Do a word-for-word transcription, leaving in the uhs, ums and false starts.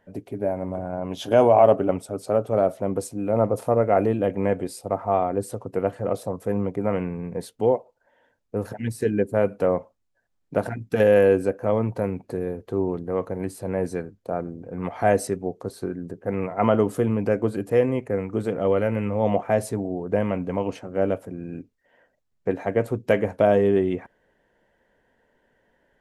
قد كده انا ما مش غاوي عربي لا مسلسلات ولا افلام، بس اللي انا بتفرج عليه الاجنبي الصراحه. لسه كنت داخل اصلا فيلم كده من اسبوع، الخميس اللي فات ده. دخلت ذا كاونتنت تو، اللي هو كان لسه نازل بتاع المحاسب، والقصة اللي كان عملوا فيلم ده جزء تاني. كان الجزء الأولاني إن هو محاسب ودايما دماغه شغالة في ال... في الحاجات، واتجه بقى